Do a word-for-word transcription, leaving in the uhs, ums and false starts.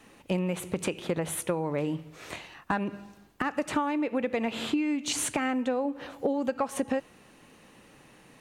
in this particular story. Um, at the time, it would have been a huge scandal. All the gossipers